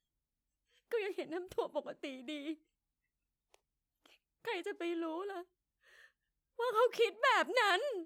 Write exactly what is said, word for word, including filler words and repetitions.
ก็ยังเห็นน้ำท่วมปกติดีใครจะไปรู้ล่ะว่าเขาคิดแบบนั้น